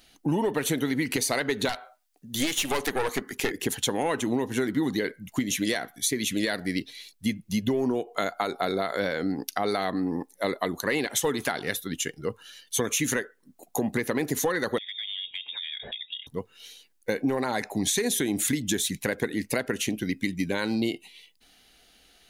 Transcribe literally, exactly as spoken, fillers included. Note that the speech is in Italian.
l'uno per cento di P I L, che sarebbe già dieci volte quello che, che, che facciamo oggi, uno per cento di più vuol dire quindici miliardi, sedici miliardi di, di, di dono eh, alla, eh, alla, um, all'Ucraina, solo l'Italia, eh, sto dicendo, sono cifre completamente fuori da quelle che eh, non ha alcun senso infliggersi il tre per cento di P I L di danni